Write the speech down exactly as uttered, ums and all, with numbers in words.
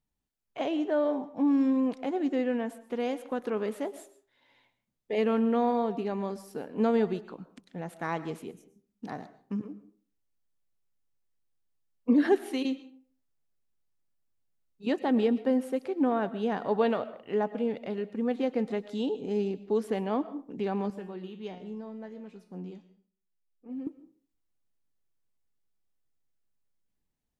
He ido, mm, he debido ir unas tres, cuatro veces, pero no, digamos, eh, no me ubico en las calles y eso, nada. Ujú. Sí, yo también pensé que no había, o bueno, la pri- el primer día que entré aquí eh, puse, ¿no? Digamos, de Bolivia y no, nadie me respondía. Ujú.